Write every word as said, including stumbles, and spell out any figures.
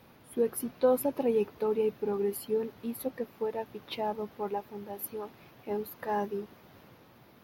Su exitosa trayectoria y progresión hizo que fuera fichado por la Fundación Euskadi.